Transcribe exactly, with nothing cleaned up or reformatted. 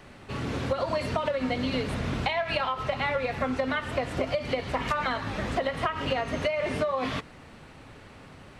We're always following the news. Area after area, from Damascus to Idlib to Hama to Latakia to Deir ez-Zor.